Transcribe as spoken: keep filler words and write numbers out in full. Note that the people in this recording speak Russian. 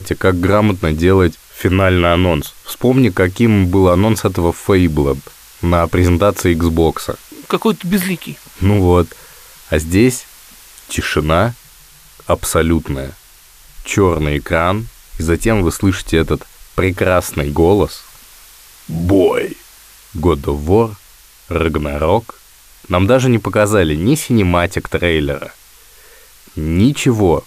как грамотно делать финальный анонс. Вспомни, каким был анонс этого Фейбла на презентации Xbox. Какой-то безликий. Ну вот. А здесь тишина абсолютная. Черный экран, и затем вы слышите этот прекрасный голос. Бой! God of War, Ragnarok. Нам даже не показали ни синематик трейлера. Ничего.